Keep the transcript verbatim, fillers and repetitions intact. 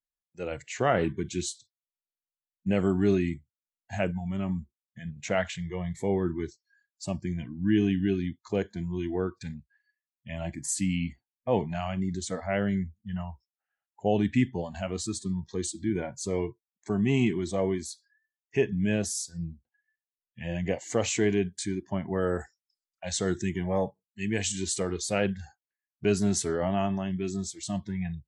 that I've tried, but just never really had momentum and traction going forward with something that really, really clicked and really worked. And, and I could see, oh, now I need to start hiring, you know, quality people and have a system in place to do that. So for me, it was always hit and miss, and, and I got frustrated to the point where I started thinking, well, maybe I should just start a side business or an online business or something. And,